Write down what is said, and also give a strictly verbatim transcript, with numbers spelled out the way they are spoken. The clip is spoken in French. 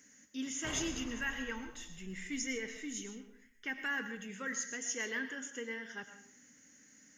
Il s'agit d'une variante d'une fusée à fusion capable du vol spatial interstellaire rapide.